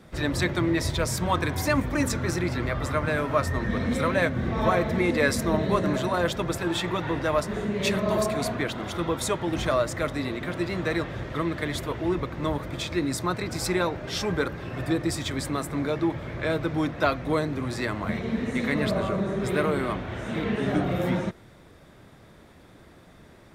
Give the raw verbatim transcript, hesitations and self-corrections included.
Все, кто меня сейчас смотрит, всем, в принципе, зрителям, я поздравляю вас с Новым годом, поздравляю White Media с Новым годом, желаю, чтобы следующий год был для вас чертовски успешным, чтобы все получалось каждый день, и каждый день дарил огромное количество улыбок, новых впечатлений. Смотрите сериал «Шуберт» в две тысячи восемнадцатом году, это будет огонь, друзья мои. И, конечно же, здоровья вам и любви.